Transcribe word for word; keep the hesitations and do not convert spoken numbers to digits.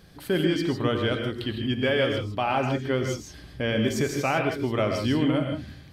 Feliz que o projeto, que ideias básicas, é, necessárias para o Brasil, né?